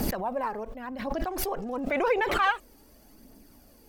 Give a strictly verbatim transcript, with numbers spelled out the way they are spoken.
แต่ว่าเวลารดน้ำเนี่ยเขาก็ต้องสวดมนต์ไปด้วยนะคะ